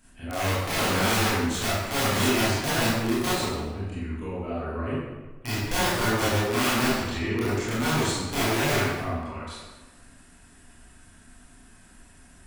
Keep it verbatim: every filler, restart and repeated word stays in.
And our imaginations have probably as eminently possible if you go about it right. A Parker-level non-entity with a tremendously poetic complex.